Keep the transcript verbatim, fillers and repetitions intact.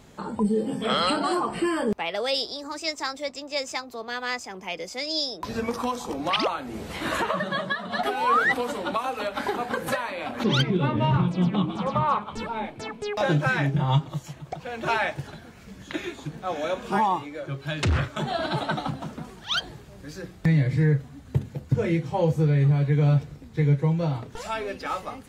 就是还蛮好看的。百了位映后现场却惊见向佐妈妈上台的身影。你怎么 cos 我妈啊你？看到人 cos 我妈的，她不在啊。妈妈，妈妈，哎，正太啊，正太，那我要拍一个，就拍一个。没事，这也是特意 cos 了一下这个这个装扮啊，插一个假发。